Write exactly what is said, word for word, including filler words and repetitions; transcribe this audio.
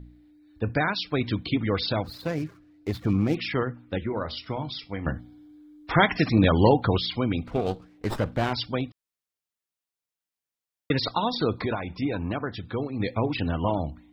The best way to keep yourself safe is to make sure that you are a strong swimmer. Practicing a local swimming pool is the best way. It is also a good idea never to go in the ocean alone